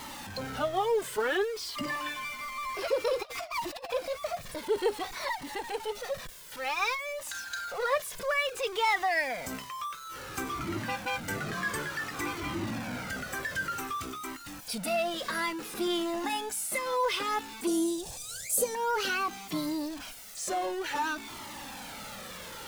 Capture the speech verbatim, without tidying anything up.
Hello, friends! Friends? Let's play together! Today I'm feeling so happy, so happy, so happy.